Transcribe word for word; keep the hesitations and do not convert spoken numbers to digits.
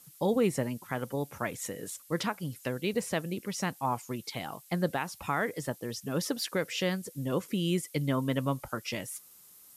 always at incredible prices. We're talking thirty to seventy percent off retail. And the best part is that there's no subscriptions, no fees, and no minimum purchase.